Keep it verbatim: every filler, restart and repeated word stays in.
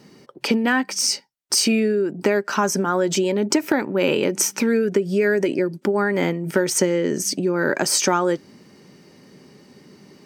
connect to their cosmology in a different way. It's through the year that you're born in versus your astrology.